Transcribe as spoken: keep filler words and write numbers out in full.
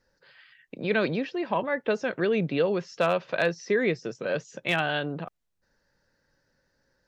You know, usually Hallmark doesn't really deal with stuff as serious as this, and